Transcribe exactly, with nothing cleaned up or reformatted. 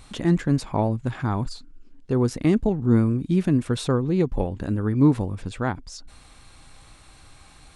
entrance hall of the house, there was ample room even for Sir Leopold and the removal of his wraps.